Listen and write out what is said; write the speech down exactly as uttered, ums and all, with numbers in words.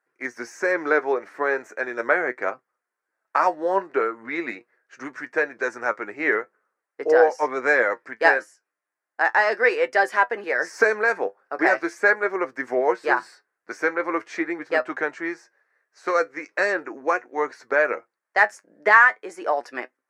is the same level in France and in America, I wonder, really, should we pretend it doesn't happen here? It or does. over there, pretend... Yes. I, I agree. It does happen here. Same level. Okay. We have the same level of divorces, yeah. the same level of cheating between yep. the two countries. So at the end, what works better? That's that is the ultimate